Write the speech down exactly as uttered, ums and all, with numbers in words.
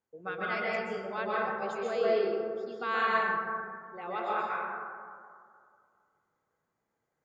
มาไม่ได้จริงๆว่าเราไปช่วยที่บ้านแล้วอะค่ะ